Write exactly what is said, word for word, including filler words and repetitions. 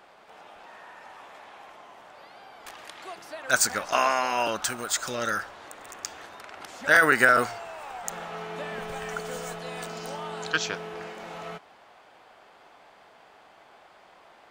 That's a go. Oh, too much clutter. There we go. Good shit.